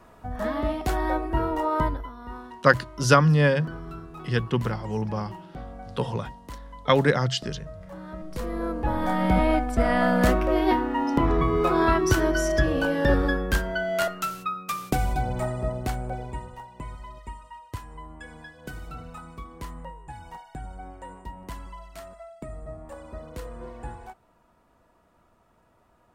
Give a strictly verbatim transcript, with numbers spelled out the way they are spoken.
Tak za mě je dobrá volba tohle. Audi A čtyři.